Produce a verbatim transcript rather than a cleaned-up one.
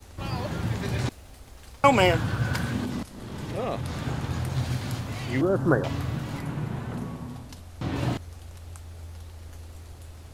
Oh man. Oh. U S mail.